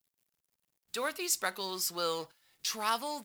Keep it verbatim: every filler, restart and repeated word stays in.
Dorothy Spreckles will travel